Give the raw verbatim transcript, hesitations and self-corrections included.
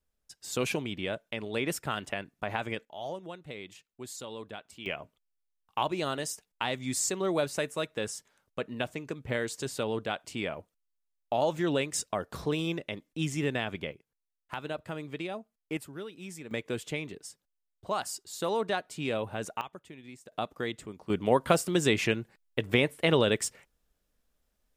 social media, and latest content by having it all in one page with solo dot to. I'll be honest, I've used similar websites like this, but nothing compares to solo dot to. All of your links are clean and easy to navigate. Have an upcoming video? It's really easy to make those changes. Plus, solo dot to has opportunities to upgrade to include more customization, advanced analytics,